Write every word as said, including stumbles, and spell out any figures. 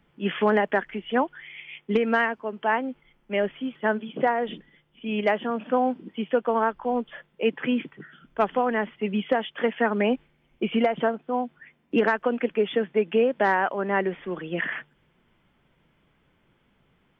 ils font la percussion, les mains accompagnent, mais aussi c'est un visage. Si la chanson, si ce qu'on raconte est triste, parfois on a ce visage très fermé. Et si la chanson, il raconte quelque chose de gai, bah, on a le sourire.